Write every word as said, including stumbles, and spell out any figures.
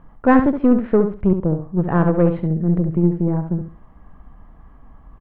Gratitude fills people with adoration and enthusiasm.